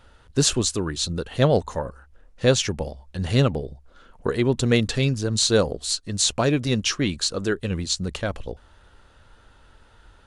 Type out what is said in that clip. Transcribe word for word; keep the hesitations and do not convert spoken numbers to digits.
This was the reason that Hamilcar, Hasdrubal, and Hannibal were able to maintain themselves in spite of the intrigues of their enemies in the capital.